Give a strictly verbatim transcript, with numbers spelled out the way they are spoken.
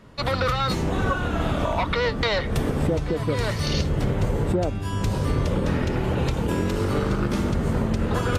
Bundaran. Oke. Siap, siap, siap. Siap.